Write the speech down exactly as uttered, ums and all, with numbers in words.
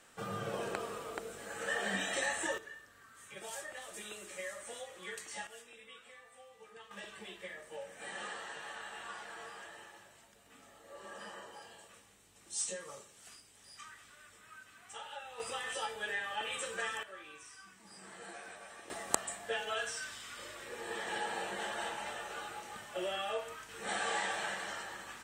Stairwell. Uh-oh, flashlight went out. I need some batteries. Fellas? Hello?